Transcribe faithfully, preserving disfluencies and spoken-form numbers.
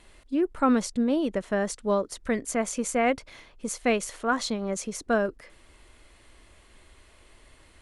"You promised me the first waltz, Princess," he said, his face flushing as he spoke.